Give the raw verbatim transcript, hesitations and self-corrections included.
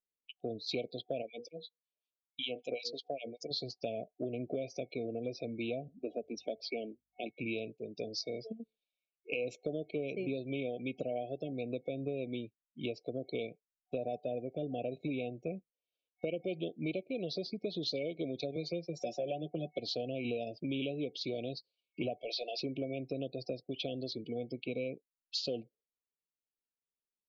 con ciertos parámetros, y entre esos parámetros está una encuesta que uno les envía de satisfacción al cliente. Entonces, sí. es como que, sí. Dios mío, mi trabajo también depende de mí, y es como que tratar de calmar al cliente. Pero pues mira que no sé si te sucede que muchas veces estás hablando con la persona y le das miles de opciones y la persona simplemente no te está escuchando, simplemente quiere sol